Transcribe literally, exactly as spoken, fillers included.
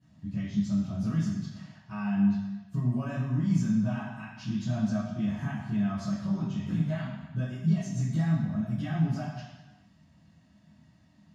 Occasionally, sometimes there isn't. And for whatever reason, that actually turns out to be a hack in our psychology. It's a gamble. That it, yes, it's a gamble, and a gamble's actually